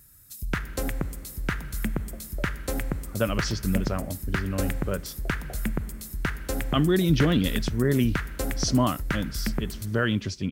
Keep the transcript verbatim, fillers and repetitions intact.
I don't have a system that it's out on, which is annoying, but I'm really enjoying it. It's really smart. It's it's very interesting.